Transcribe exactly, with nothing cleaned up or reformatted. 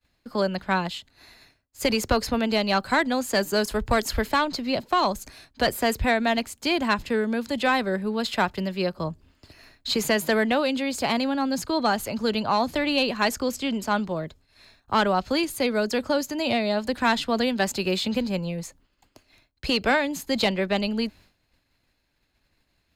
in the crash. City spokeswoman Danielle Cardinal says those reports were found to be false, but says paramedics did have to remove the driver who was trapped in the vehicle. She says there were no injuries to anyone on the school bus, including all thirty-eight high school students on board. Ottawa police say roads are closed in the area of the crash while the investigation continues. P. Burns, the gender-bending lead